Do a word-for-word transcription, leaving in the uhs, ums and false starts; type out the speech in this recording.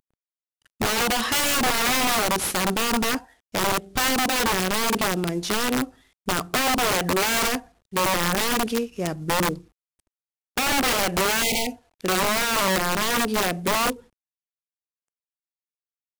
Maua haya mawili ya sambamba yamepambwa na rangi ya manjano na umbo la duara lina rangi ya bluu. Umbo la duara lenyewe lina rangi ya bluu